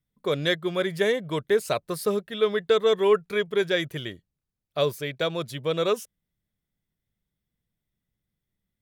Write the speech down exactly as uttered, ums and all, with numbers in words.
କନ୍ୟାକୁମାରୀ ଯାଏଁ ଗୋଟେ ସାତଶହ କିଲୋମିଟରର ରୋଡ଼୍ ଟ୍ରିପ୍‌ରେ ଯାଇଥିଲି, ଆଉ ସେଇଟା ମୋ' ଜୀବନର